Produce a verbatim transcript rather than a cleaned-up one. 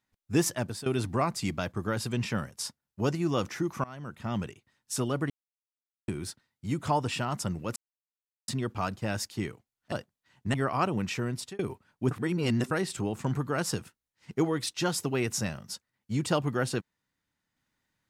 This episode is brought to you by Progressive Insurance. Whether you love true crime or comedy, celebrity news, you call the shots on what's in your podcast queue. But now your auto insurance too, with Premium Price Tool from Progressive. It works just the way it sounds. You tell Progressive